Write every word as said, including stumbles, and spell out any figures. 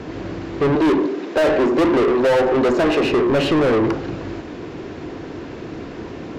Indeed, Peck is deeply involved in the censorship machinery.